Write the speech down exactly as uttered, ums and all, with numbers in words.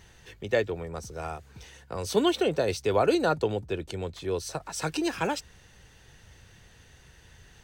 みたいと思いますが、あのその人に対して悪いなと思ってる気持ちをさ先に晴らし